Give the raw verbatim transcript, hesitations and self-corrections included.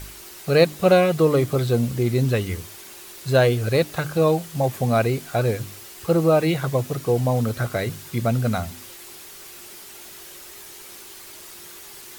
रेडफोरा दलैफोरजों दैदेनजायो, जाय रेड थाखोआव मावफुंआरि आरो फोरबोआरि हाबाफोरखौ मावनो थाखाय बिबान गोनां।